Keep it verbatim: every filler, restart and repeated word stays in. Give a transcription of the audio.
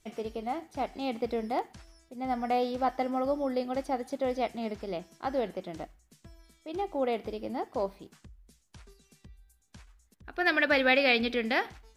എടുത്തിരിക്കുന്ന ചട്നി എടുത്തിട്ടുണ്ട്. പിന്നെ നമ്മുടെ ഈ വത്തൽമുളകും ഉള്ളിയും കൂടെ ചതച്ചിട്ടൊരു ചട്നി എടുക്കില്ലേ, അതും എടുത്തിട്ടുണ്ട്. പിന്നെ കൂടെ എടുത്തിരിക്കുന്നത് കോഫി. അപ്പോൾ നമ്മുടെ പരിപാടി കഴിഞ്ഞിട്ടുണ്ട്.